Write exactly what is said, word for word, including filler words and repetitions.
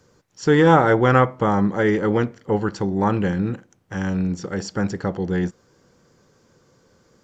So yeah, I went up, um, I, I went over to London and I spent a couple days.